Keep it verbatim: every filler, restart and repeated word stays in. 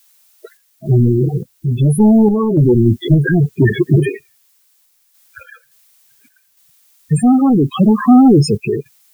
あの、ディズニーワールドに行ってみたいっていうことで、ディズニーワールドカリフォルニアでしたっけ？